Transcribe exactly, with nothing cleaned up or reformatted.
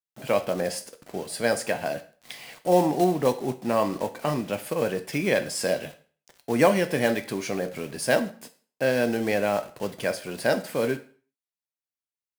pratar mest på svenska här. Om ord och ortnamn och andra företeelser. Och jag heter Henrik Thorsson och är producent. Eh, numera podcastproducent. Förut